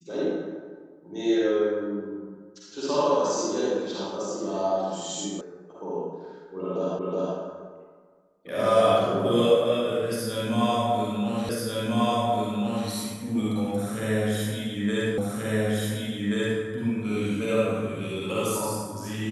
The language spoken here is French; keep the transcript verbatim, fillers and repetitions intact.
Vous voyez? Mais euh, ce ne sera pas facile. Il y a quelque chose parce qu'il va, je suis sûr. D'accord. Oh là là, oh là là. Ah, euh, personnellement, euh, moi, personnellement, euh, moi, je suis tout le contraire. Je suis du lait, contraire, je suis du lait, tout, euh, je vais euh, dans le sens opposé.